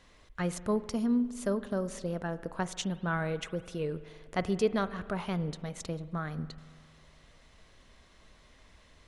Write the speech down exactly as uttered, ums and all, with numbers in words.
I spoke to him so closely about the question of marriage with you that he did not apprehend my state of mind.